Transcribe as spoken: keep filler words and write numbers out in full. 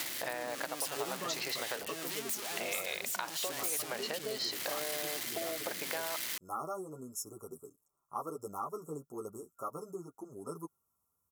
ε, κατά πόσο θα αλλάξουν σε σχέση με φέτος. Ε, αυτό και για τη Mercedes ε, που πρακτικά... நாராயணனின் சிறுகதைகள் அவரது நாவல்களைப் போலவே கவர்ந்திழுக்கும் உணர்வு